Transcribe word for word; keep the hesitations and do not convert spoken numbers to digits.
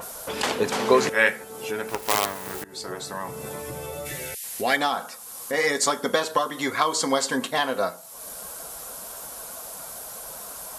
It's goes. Hey, je ne peux pas review ce restaurant. Why not? Hey, it's like the best barbecue house in Western Canada.